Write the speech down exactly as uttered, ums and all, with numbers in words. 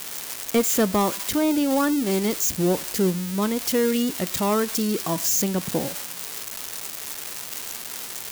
It's about twenty-one minutes walk to Monetary Authority of Singapore.